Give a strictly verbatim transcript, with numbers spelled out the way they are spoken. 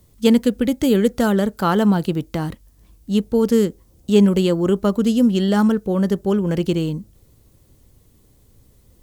எனக்கு பிடித்த எழுத்தாளர் காலமாகிவிட்டார். இப்போது என்னுடைய ஒரு பகுதியும் இல்லாமல் போனது போல் உணர்கிறேன்.